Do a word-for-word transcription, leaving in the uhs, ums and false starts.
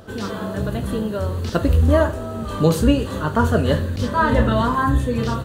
Yang dapetnya single. Tapi kayaknya mostly atasan ya? Kita ada bawahan sih,